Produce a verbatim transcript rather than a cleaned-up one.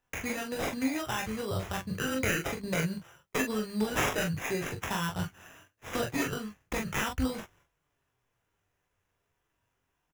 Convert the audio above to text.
Kvindernes nye rettigheder fra den ene dag til den anden uden modstand til Setara, så ilden den er blevet